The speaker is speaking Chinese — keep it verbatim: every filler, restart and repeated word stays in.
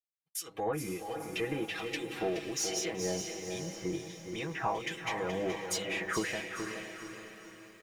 字伯宇，直隶常州府无锡县人，民籍，明朝政治人物、进士出身。